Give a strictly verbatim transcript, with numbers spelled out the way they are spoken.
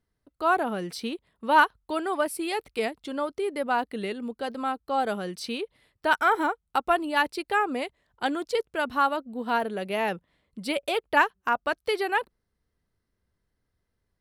कऽ रहल छी वा कोनो वसीयतकेँ चुनौती देबाक लेल मुकदमा कऽ रहल छी तँ अहाँ अपन याचिकामे अनुचित प्रभावक गुहार लगायब, जे एकटा आपत्तिजनक